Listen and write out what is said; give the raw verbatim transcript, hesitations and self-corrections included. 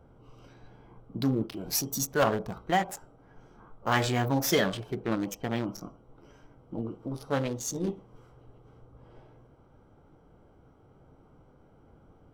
Donc, cette histoire de Terre plate, ah, j'ai avancé, hein, j'ai fait plein d'expériences. Hein. Donc, on se remet ici.